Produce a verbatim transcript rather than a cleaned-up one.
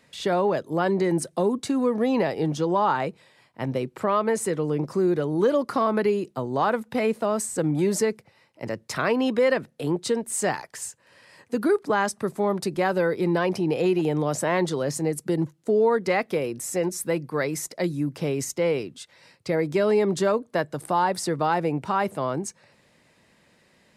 show at London's O two Arena in July, and they promise it'll include a little comedy, a lot of pathos, some music, and a tiny bit of ancient sex. The group last performed together in nineteen eighty in Los Angeles, and it's been four decades since they graced a U K stage. Terry Gilliam joked that the five surviving Pythons